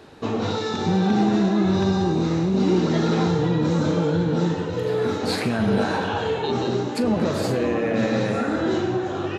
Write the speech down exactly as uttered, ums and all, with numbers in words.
Sekian, terima kasih.